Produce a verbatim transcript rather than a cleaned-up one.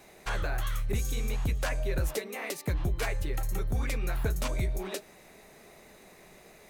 Рики-мики-таки, разгоняясь как Бугатти, мы курим на ходу и улетаем.